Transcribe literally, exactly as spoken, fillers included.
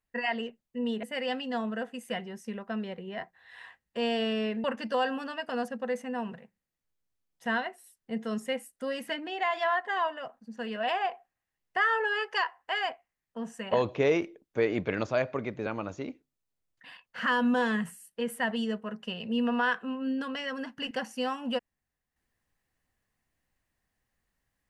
Reali- Mira, sería mi nombre oficial, yo sí lo cambiaría, eh, porque todo el mundo me conoce por ese nombre, ¿sabes? Entonces tú dices, mira, ya va Tablo, soy yo, eh, Tablo, ven acá, eh. O sea, Ok, pe- y pero no sabes por qué te llaman así. jamás he sabido por qué. Mi mamá mm, no me da una explicación, yo